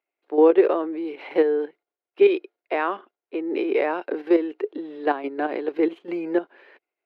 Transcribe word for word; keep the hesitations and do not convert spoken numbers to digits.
spurgte, om vi havde G R N E R Weltliner eller Weltliner